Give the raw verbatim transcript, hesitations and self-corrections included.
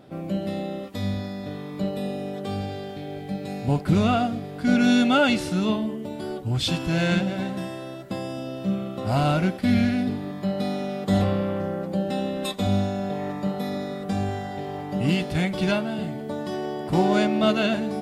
僕は車椅子を押して歩く。いい天気だね、公園まで